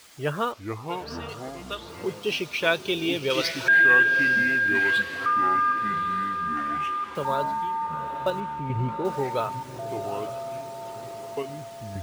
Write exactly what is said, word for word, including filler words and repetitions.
यहाँ यहाँ उच्च शिक्षा के लिए व्यवस्था के लिए व्यवस्था समाज की पली पीढ़ी को होगा। समाज